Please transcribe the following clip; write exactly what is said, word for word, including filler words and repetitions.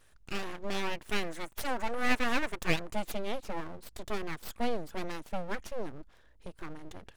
I have married friends with children who have a hell of a time teaching eight-year-olds to turn off screens when they're through watching them, he commented.